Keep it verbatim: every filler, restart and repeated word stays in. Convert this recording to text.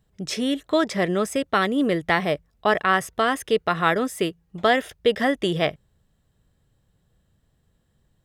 झील को झरनों से पानी मिलता है और आसपास के पहाड़ों से बर्फ पिघलती है।